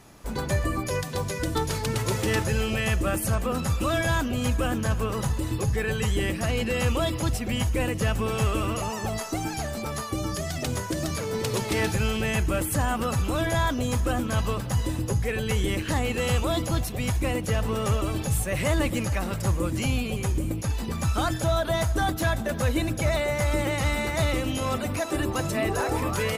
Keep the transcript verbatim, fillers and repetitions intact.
Okay दिल में बसाबो मोर रानी बनाबो ओकर लिए हाय रे मैं कुछ भी कर जाबो ओके दिल में बसाबो मोर रानी बनाबो ओकर लिए हाय रे मैं कुछ भी कर जाबो सहे लेकिन कहो तो भौजी हाँ तोरे तो छोट बहिन के मोर खातिर बचाए रखबे।